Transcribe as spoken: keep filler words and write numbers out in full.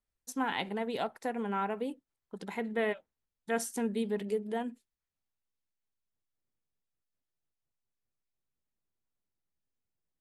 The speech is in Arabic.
بسمع أجنبي أكتر من عربي. كنت بحب جاستن بيبر جدا.